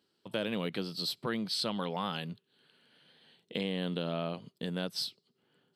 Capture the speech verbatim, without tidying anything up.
that anyway because it's a spring summer line, and uh, and that's